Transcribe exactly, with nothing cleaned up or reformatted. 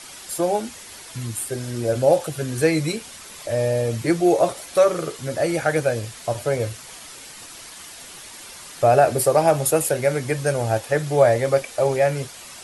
نفسهم في المواقف اللي زي دي آه، بيبقوا اخطر من اي حاجة تانية حرفيا. فلا بصراحة مسلسل جامد جدا وهتحبه وهيعجبك قوي يعني.